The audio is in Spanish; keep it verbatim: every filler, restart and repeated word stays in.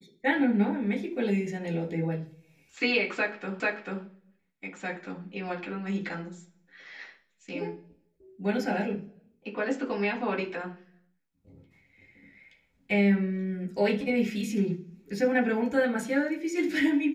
mexicanos, ¿no? En México le dicen elote igual. Sí, exacto, exacto, exacto, igual que los mexicanos. Sí. Mm, bueno saberlo. ¿Y cuál es tu comida favorita? Em, hoy qué difícil. Esa es una pregunta demasiado difícil para mí